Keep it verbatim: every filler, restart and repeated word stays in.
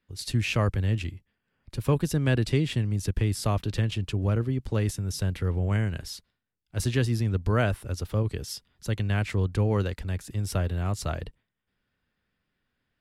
It's too sharp and edgy. To focus in meditation means to pay soft attention to whatever you place in the center of awareness. I suggest using the breath as a focus. It's like a natural door that connects inside and outside.